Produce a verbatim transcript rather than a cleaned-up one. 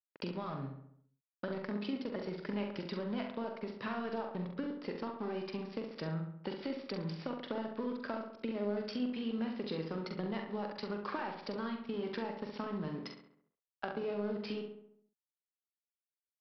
one. When a computer that is connected to a network is powered up and boots its operating system, the system's software broadcasts B O O T P messages onto the network to request an I P address assignment. A B O O T